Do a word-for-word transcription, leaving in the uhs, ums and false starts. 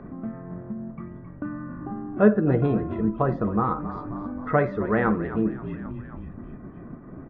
Open the hinge and place a marks, trace around the hinge.